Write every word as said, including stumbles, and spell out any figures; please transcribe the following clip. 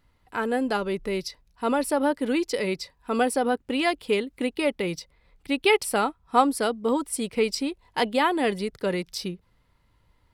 आनन्द अबैत अछि। हमरसभक रुचि अछि, हमरसभक प्रिय खेल क्रिकेट अछि। क्रिकेटसँ हमसब बहुत सीखैत छी आ ज्ञान अर्जित करैत छी।